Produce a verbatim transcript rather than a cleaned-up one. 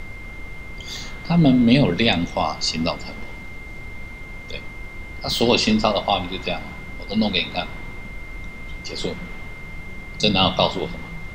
他们没有量化心脏参谋，对，他所有心脏的画面就这样，我都弄给你看，结束。这哪有告诉我什么？